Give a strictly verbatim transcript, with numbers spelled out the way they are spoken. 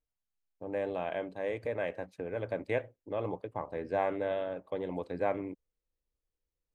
Cho nên là em thấy cái này thật sự rất là cần thiết, nó là một cái khoảng thời gian ờ, coi như là một thời gian